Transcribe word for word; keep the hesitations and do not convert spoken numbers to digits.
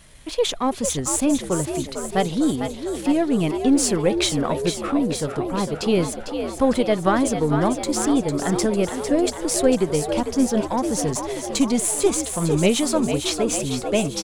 British officers sent for Lafitte, but he, fearing an insurrection of the crews of the privateers, thought it advisable not to see them until he had first persuaded their captains and officers to desist from the measures on which they seemed bent.